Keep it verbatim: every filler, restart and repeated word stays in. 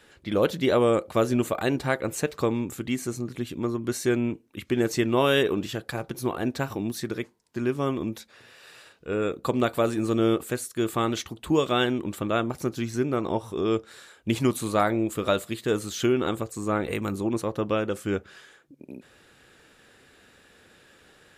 Die Leute, die aber quasi nur für einen Tag ans Set kommen, für die ist das natürlich immer so ein bisschen, ich bin jetzt hier neu und ich habe jetzt nur einen Tag und muss hier direkt delivern und äh, kommen da quasi in so eine festgefahrene Struktur rein und von daher macht es natürlich Sinn, dann auch äh, nicht nur zu sagen, für Ralf Richter ist es schön, einfach zu sagen, ey, mein Sohn ist auch dabei, dafür